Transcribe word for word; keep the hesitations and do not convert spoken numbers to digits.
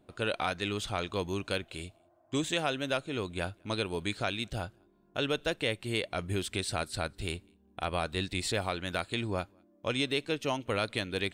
अकर आदिल उस हाल को अबूर करके दूसरे हाल में दाखिल हो गया, मगर वो भी खाली था। अलबत्ता कह के अब भी उसके साथ साथ थे। अब आदिल तीसरे हाल में दाखिल हुआ और ये देखकर चौंक पड़ा कि अंदर एक